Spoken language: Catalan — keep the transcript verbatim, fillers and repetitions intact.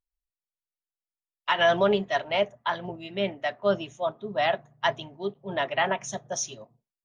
En el món Internet, el moviment de codi font obert ha tingut una gran acceptació.